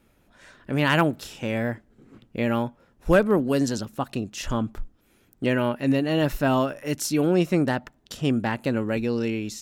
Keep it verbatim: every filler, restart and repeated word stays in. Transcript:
I mean, I don't care, you know. Whoever wins is a fucking chump, you know. And then N F L, it's the only thing that came back in the regular